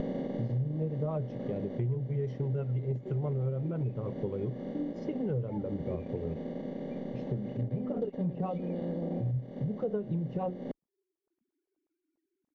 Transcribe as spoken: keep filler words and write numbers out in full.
Zihinleri daha açık yani. Benim bu yaşımda bir enstrüman öğrenmem mi daha kolay olur? Senin öğrenmem mi daha kolay olur? İşte bu kadar imkan, bu kadar imkan